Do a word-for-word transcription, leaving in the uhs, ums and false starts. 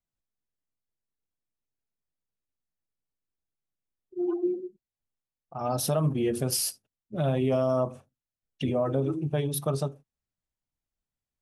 हाँ सर, हम V F S या प्री ऑर्डर का यूज़ कर सकते